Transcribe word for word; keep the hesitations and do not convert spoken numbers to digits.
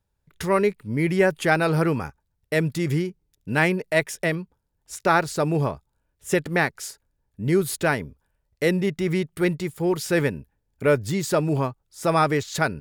Electronic media च्यानलहरूमा MTV, nine XM, star समूह, set Max, news time, NDTV twenty four seven र जी समूह समावेश छन्।